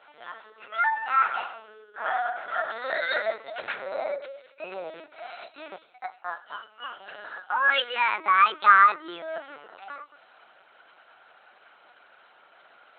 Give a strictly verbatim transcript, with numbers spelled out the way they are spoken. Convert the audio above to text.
Oh yes, I got you.